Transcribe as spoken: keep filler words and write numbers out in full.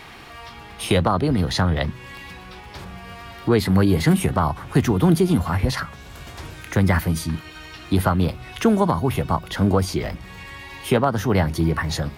雪豹并没有伤人。为什么野生雪豹会主动接近滑雪场？专家分析，一方面，中国保护雪豹成果喜人，雪豹的数量节节攀升，